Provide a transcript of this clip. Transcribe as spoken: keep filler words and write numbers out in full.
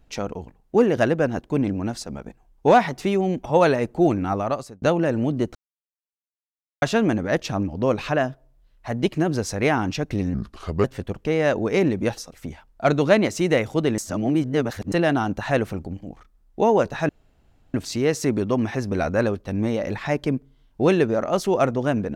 تشارأوغلو، واللي غالبا هتكون المنافسة ما بينهم. واحد فيهم هو اللي هيكون على رأس الدولة لمدة. عشان ما نبعدش عن موضوع الحلقة، هديك نبذة سريعة عن شكل الانتخابات في تركيا وإيه اللي بيحصل فيها. أردوغان يا سيدي هيخوض السمومي ده بختلا عن تحالف الجمهور، وهو تحالف سياسي بيضم حزب العدالة والتنمية الحاكم واللي بيرأسه أردوغان بنفسه.